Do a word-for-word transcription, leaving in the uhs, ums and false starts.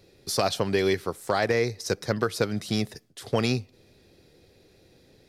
slash Film Daily for Friday, September seventeenth, twenty